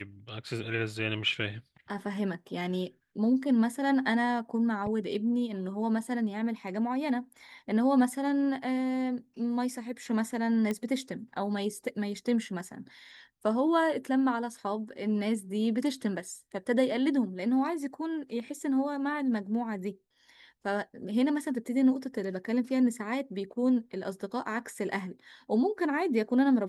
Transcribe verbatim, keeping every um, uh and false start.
اكسس قليل ازاي؟ انا مش فاهم. افهمك يعني. ممكن مثلا انا اكون معود ابني ان هو مثلا يعمل حاجه معينه، ان هو مثلا آه، ما يصاحبش مثلا ناس بتشتم، او ما يست... ما يشتمش مثلا. فهو اتلم على اصحاب الناس دي بتشتم بس، فابتدى يقلدهم لان هو عايز يكون يحس ان هو مع المجموعه دي. فهنا مثلا تبتدي نقطة اللي بتكلم فيها، ان ساعات بيكون الأصدقاء عكس الأهل. وممكن عادي يكون أنا